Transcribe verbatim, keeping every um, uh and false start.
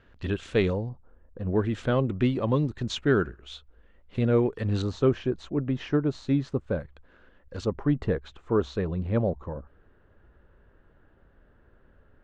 Did it fail, and were he found to be among the conspirators, Hanno and his associates would be sure to seize the fact as a pretext for assailing Hamilcar.